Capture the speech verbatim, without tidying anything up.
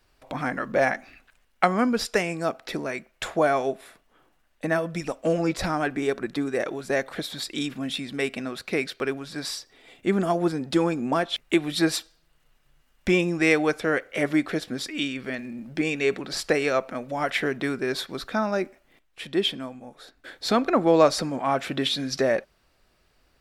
behind her back. I remember staying up till like twelve, and that would be the only time I'd be able to do that, was that Christmas Eve when she's making those cakes. But it was just, even though I wasn't doing much, it was just being there with her every Christmas Eve and being able to stay up and watch her do this was kind of like tradition almost. So I'm going to roll out some of our traditions that